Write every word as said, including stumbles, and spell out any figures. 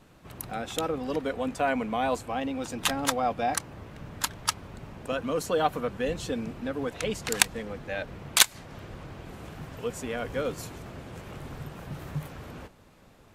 I shot it a little bit one time when Miles Vining was in town a while back, but mostly off of a bench and never with haste or anything like that. So let's see how it goes.